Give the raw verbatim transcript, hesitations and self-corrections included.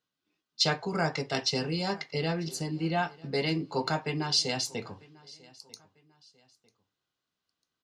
Txakurrak eta txerriak erabiltzen dira beren kokapena zehazteko.